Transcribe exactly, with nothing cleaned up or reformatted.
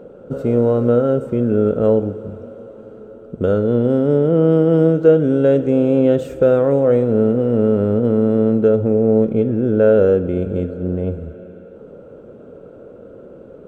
وما في الأرض من ذا الذي يشفع عنده إلا بإذنه